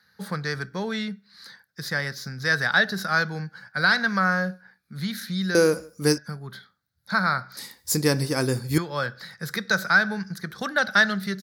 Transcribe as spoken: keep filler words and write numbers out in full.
von David Bowie ist ja jetzt ein sehr, sehr altes Album. Alleine mal, wie viele... Na gut. Haha. Sind ja nicht alle. You all. Es gibt das Album, es gibt hunderteinundvierzig